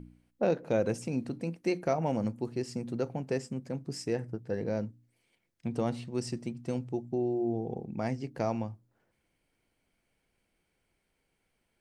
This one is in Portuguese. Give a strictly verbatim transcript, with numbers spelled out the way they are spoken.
Ah, cara, assim, tu tem que ter calma, mano, porque assim, tudo acontece no tempo certo, tá ligado? Então acho que você tem que ter um pouco mais de calma.